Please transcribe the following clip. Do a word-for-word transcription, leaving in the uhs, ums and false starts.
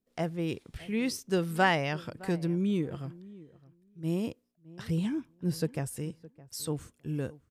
avait plus de verre que de murs. Mais rien ne se cassait, sauf le